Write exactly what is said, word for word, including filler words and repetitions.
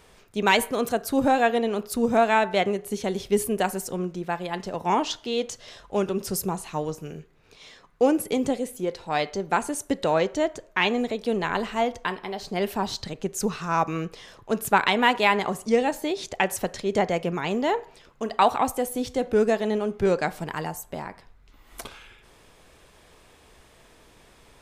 Die meisten unserer Zuhörerinnen und Zuhörer werden jetzt sicherlich wissen, dass es um die Variante Orange geht und um Zusmarshausen. Uns interessiert heute, was es bedeutet, einen Regionalhalt an einer Schnellfahrstrecke zu haben. Und zwar einmal gerne aus Ihrer Sicht als Vertreter der Gemeinde und auch aus der Sicht der Bürgerinnen und Bürger von Allersberg.